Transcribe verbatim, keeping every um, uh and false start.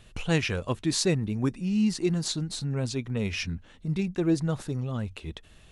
pleasure of descending with ease, innocence, and resignation. Indeed, there is nothing like it.